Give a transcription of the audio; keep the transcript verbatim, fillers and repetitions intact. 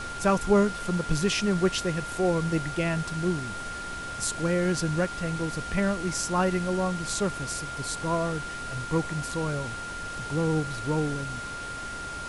Southward, from the position in which they had formed, they began to move, the squares and rectangles apparently sliding along the surface of the scarred and broken soil, the globes rolling.